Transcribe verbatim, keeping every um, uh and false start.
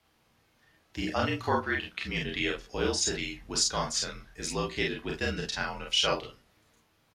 The unincorporated community of Oil City, Wisconsin is located within the town of Sheldon.